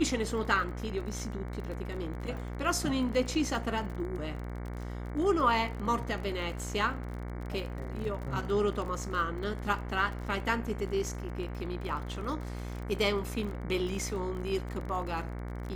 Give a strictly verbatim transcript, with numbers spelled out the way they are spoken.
ce ne sono tanti, li ho visti tutti praticamente, però sono indecisa tra due. Uno è Morte a Venezia, che io adoro Thomas Mann, tra, tra, tra i tanti tedeschi che, che mi piacciono, ed è un film bellissimo con Dirk Bogarde